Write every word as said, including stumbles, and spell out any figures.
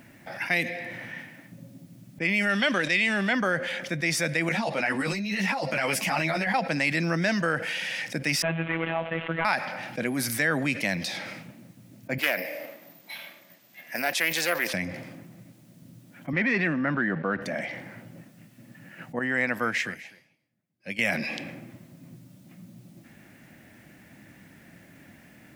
right? They didn't even remember. They didn't remember that they said they would help, and I really needed help, and I was counting on their help, and they didn't remember that they said that they would help. They forgot that it was their weekend again. And that changes everything. Or maybe they didn't remember your birthday or your anniversary again.